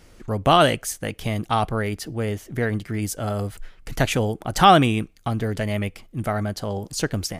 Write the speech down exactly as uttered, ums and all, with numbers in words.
robotics that can operate with varying degrees of contextual autonomy under dynamic environmental circumstances.